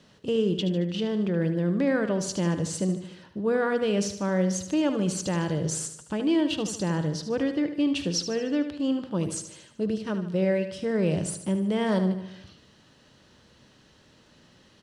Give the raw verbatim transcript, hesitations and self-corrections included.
age and their gender and their marital status, and where are they as far as family status, financial status, what are their interests, what are their pain points. We become very curious, and then